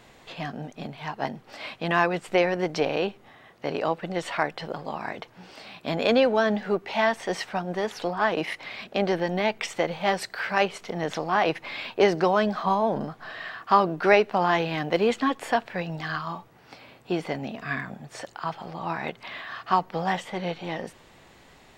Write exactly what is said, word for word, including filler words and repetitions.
him in heaven. You know, I was there the day that he opened his heart to the Lord. And anyone who passes from this life into the next that has Christ in his life is going home. How grateful I am that he's not suffering now. He's in the arms of the Lord. How blessed it is.